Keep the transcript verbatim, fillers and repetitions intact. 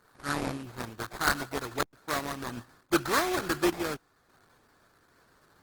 and they're trying to get away from them. And the girl in the video